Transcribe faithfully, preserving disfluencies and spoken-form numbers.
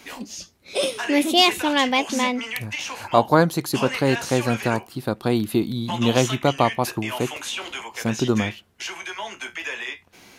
Mon chien ressemble à Batman. Alors le problème c'est que c'est pas très très interactif. Après il fait, il, il ne réagit pas par rapport à ce que vous faites. C'est un peu dommage. Je vous demande de pédaler